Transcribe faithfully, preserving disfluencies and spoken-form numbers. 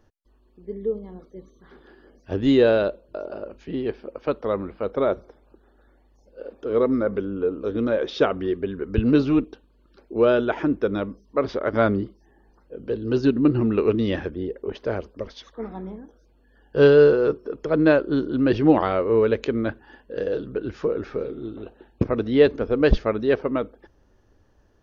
دلوني على الخيط الصح. هذه في فترة من الفترات تغرمنا بالغناء الشعبي بالمزود، ولحنت أنا برشا أغاني بالمزود، منهم الأغنية هذه واشتهرت برشا. شكون غناها؟ أه تغنى المجموعة، ولكن الفرديات ما ثماش فردية، فما